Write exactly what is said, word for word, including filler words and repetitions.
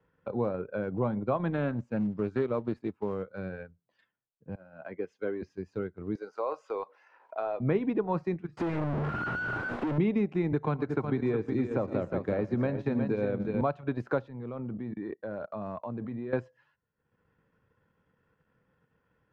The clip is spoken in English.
well, uh, growing dominance, and Brazil, obviously, for uh, uh, I guess various historical reasons also. Uh, maybe the most interesting, immediately in the context of B D S, is South Africa. As you mentioned, uh, much of the discussion on the B D, uh, uh, on the B D S